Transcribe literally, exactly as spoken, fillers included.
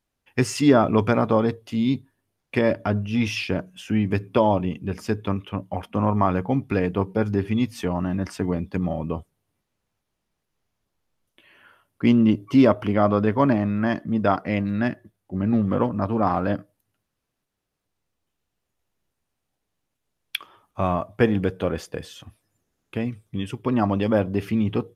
e sia l'operatore T che agisce sui vettori del setto ortonormale completo per definizione nel seguente modo. Quindi T applicato ad E con N mi dà N come numero naturale uh, per il vettore stesso. Okay? Quindi supponiamo di aver definito